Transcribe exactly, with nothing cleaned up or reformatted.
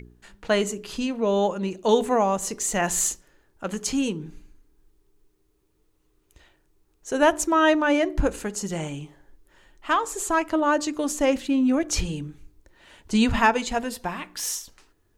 plays a key role in the overall success of the team. So that's my, my input for today. How's the psychological safety in your team? Do you have each other's backs?